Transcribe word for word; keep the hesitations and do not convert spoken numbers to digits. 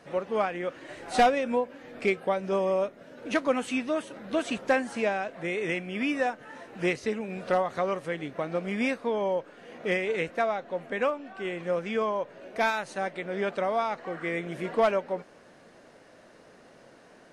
Portuario, sabemos que cuando yo conocí dos, dos instancias de, de mi vida de ser un trabajador feliz, cuando mi viejo eh, estaba con Perón, que nos dio casa, que nos dio trabajo, que dignificó a los compañeros.